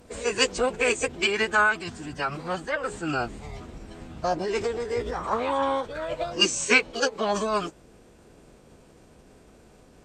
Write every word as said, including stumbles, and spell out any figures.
Sizi çok değişik bir yere daha götüreceğim. Hazır mısınız? Aa, böyle böyle böyle. Aa, ışıklı balon.